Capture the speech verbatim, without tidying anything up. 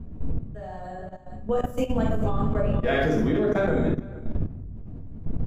the what seemed like a long break. Yeah, because we were kind of